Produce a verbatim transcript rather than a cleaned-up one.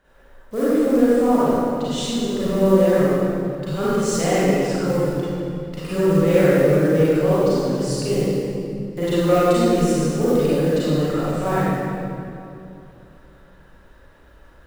Learn from their father to shoot with the bow and arrow, to hunt the stag in its covert, to kill the bear in order to make clothes with his skin, and to rub two pieces of wood together until they caught fire.